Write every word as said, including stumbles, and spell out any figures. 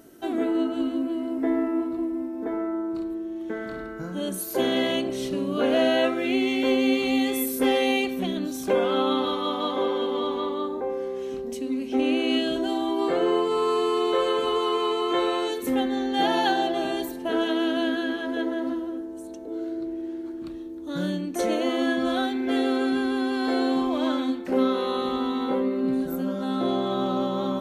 The sanctuary is safe and strong to heal the wounds from lovers past, until a new one comes along.